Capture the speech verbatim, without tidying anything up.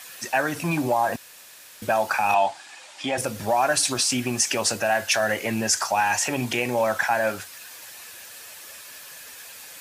everything you want in bell cow. He has the broadest receiving skill set that I've charted in this class. Him and Gainwell are kind of